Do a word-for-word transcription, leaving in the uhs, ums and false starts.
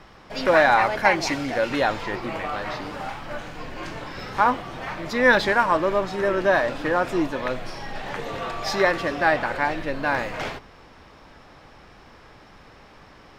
对啊，看清你的量决定没关系。好，你今天有学到好多东西，对不对？学到自己怎么系安全带、打开安全带。